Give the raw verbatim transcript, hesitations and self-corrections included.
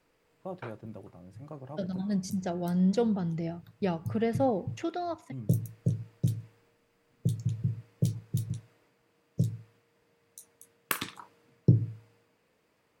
돼야 된다고 나는 생각을 하거든. 나는 진짜 완전 반대야. 야, 그래서 초등학생 음.